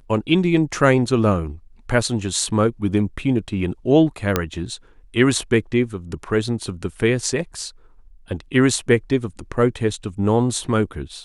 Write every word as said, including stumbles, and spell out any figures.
On Indian trains alone, passengers smoke with impunity in all carriages, irrespective of the presence of the fair sex and irrespective of the protest of non-smokers.